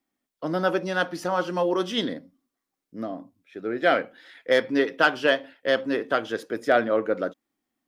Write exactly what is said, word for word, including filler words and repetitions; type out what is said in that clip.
Ona nawet nie napisała, że ma urodziny. No, się dowiedziałem. Także, także specjalnie Olga dla